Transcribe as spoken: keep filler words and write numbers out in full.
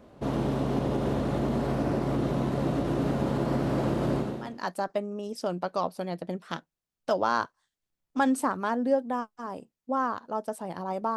มันอาจจะเป็นมีส่วนประกอบส่วนใหญ่จะเป็นผัก แต่ว่ามันสามารถเลือกได้ว่าเราจะใส่อะไรบ้าง